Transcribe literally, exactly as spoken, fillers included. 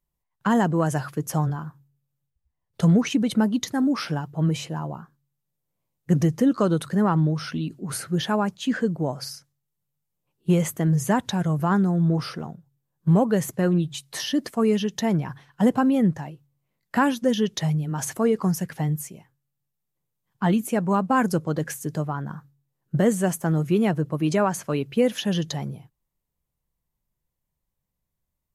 Ala była zachwycona. To musi być magiczna muszla, pomyślała. Gdy tylko dotknęła muszli, usłyszała cichy głos. Jestem zaczarowaną muszlą. Mogę spełnić trzy twoje życzenia, ale pamiętaj, każde życzenie ma swoje konsekwencje. Alicja była bardzo podekscytowana. Bez zastanowienia wypowiedziała swoje pierwsze życzenie.